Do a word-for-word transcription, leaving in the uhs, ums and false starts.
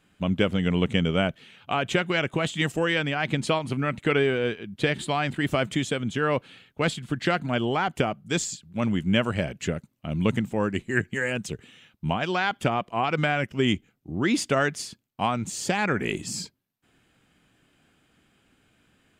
I'm definitely going to look into that. Uh, Chuck, we had a question here for you on the iConsultants of North Dakota uh, text line, three five two seven zero. Question for Chuck. My laptop, this one we've never had, Chuck. I'm looking forward to hearing your answer. My laptop automatically restarts on Saturdays.